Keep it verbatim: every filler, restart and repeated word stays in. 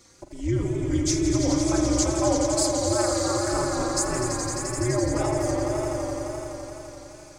You reach your financial goals, no matter how complex they are. Real wealth.